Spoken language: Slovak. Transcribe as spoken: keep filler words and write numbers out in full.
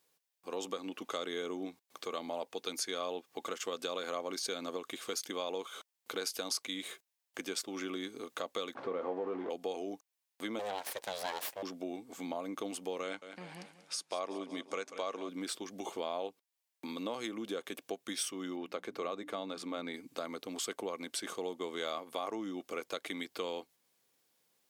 rozbehnutú kariéru, ktorá mala potenciál pokračovať ďalej. Hrávali ste aj na veľkých festiváloch kresťanských, kde slúžili kapely, ktoré hovorili o Bohu. Vymenila si to za službu v malinkom zbore, uh-huh. s pár ľuďmi, pred pár ľuďmi službu chvál. Mnohí ľudia, keď popisujú takéto radikálne zmeny, dajme tomu sekulárni psychológovia, varujú pred takýmito